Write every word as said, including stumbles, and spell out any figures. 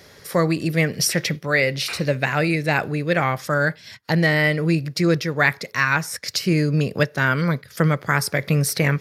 before we even start to bridge to the value that we would offer. And then we do a direct ask to meet with them, like from a prospecting standpoint.